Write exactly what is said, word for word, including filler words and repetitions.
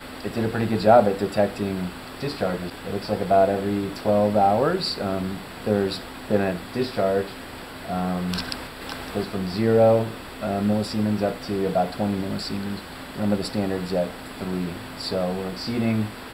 it did a pretty good job at detecting discharges. It looks like about every twelve hours um, there's been a discharge. Um, goes from zero uh, millisiemens up to about twenty millisiemens. Remember, the standard's at three, so we're exceeding